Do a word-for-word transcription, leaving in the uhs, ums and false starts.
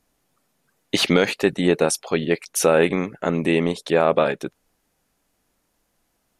Ich möchte dir das Projekt zeigen, an dem ich gearbeitet